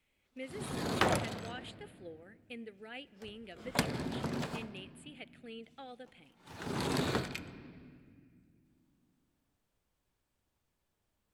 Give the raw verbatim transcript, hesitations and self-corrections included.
Missus Smeltzer had washed the floor in the right wing of the church, and Nancy had cleaned all the paint.